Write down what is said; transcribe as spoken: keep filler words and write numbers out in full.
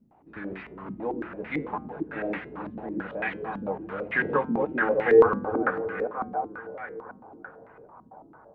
You're